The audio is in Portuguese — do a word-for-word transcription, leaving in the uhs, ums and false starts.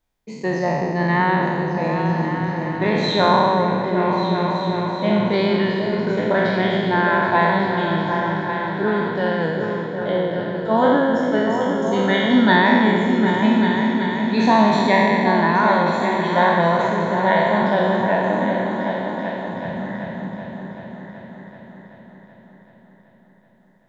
artesanatos, brechó, temperos, tudo que você pode imaginar, carne, frutas, é, todas as coisas que você imaginar, né? Principalmente de artesanal, principalmente da roça, você vai encontrar na casa dela.